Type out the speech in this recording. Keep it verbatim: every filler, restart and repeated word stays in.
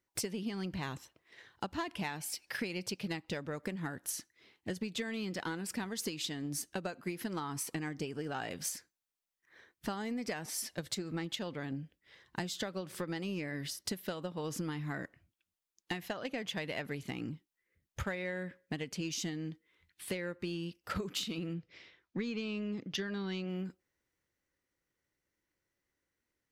to The Healing Path, a podcast created to connect our broken hearts as we journey into honest conversations about grief and loss in our daily lives. Following the deaths of two of my children, I struggled for many years to fill the holes in my heart. I felt like I tried everything: prayer, meditation, therapy, coaching, reading, journaling.